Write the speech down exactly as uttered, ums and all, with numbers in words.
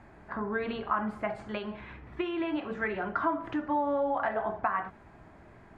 a really unsettling feeling. It was really uncomfortable, a lot of bad